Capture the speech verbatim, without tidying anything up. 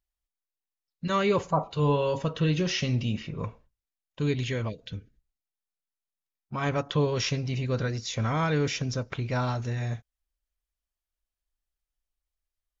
No, io ho fatto, ho fatto liceo scientifico. Tu che liceo hai fatto? Ma hai fatto scientifico tradizionale o scienze applicate?